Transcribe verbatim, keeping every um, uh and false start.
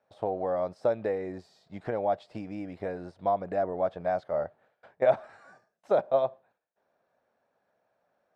household where on Sundays you couldn't watch T V because mom and dad were watching NASCAR. Yeah. So